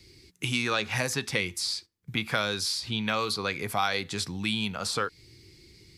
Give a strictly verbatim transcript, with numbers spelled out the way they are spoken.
he like hesitates because he knows that like if I just lean a certain